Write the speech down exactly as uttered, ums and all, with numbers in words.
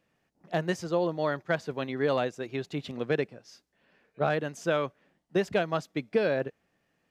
And this is all the more impressive when you realize that he was teaching Leviticus, right? And so this guy must be good.